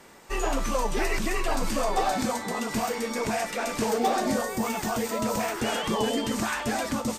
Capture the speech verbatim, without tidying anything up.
Get it on the floor, get it, get it on the floor. You don't wanna party, then your ass gotta go. You don't wanna party, then your ass gotta go. You can ride down this motherfucker.